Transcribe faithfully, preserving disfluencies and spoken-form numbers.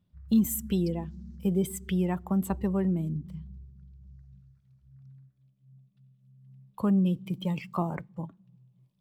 Inspira ed espira consapevolmente. Connettiti al corpo